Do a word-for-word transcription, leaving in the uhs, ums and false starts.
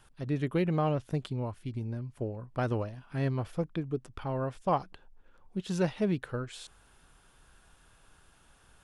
I did a great amount of thinking while feeding them, for, by the way, I am afflicted with the power of thought, which is a heavy curse.